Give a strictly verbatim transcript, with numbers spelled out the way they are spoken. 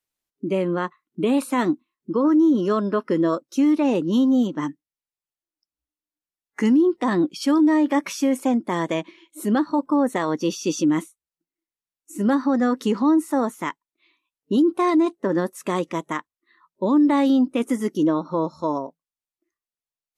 電話 ゼロさん ごにーよんろく きゅうゼロにーにー 番。区民間障害学習センターでスマホ講座を実施します。スマホの基本操作、インターネットの使い方、オンライン手続きの方法、